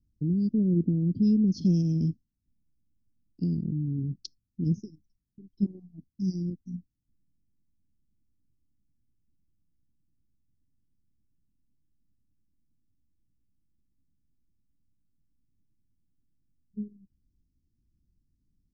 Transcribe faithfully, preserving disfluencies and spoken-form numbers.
มากเลยเนาะที่มาแชร์เอ่อในสิ่งที่คุณชอบใช่ค่ะอืม